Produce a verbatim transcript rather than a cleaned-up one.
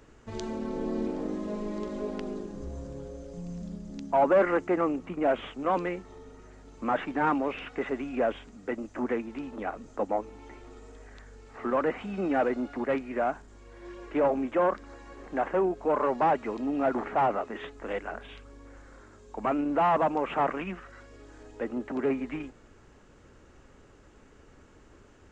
Ao ver que non tiñas nome, imaginamos que serías ventureiriña do monte, floreciña aventureira que ao millor naceu co roballo nunha luzada de estrelas. Como andábamos a rir, ventureiri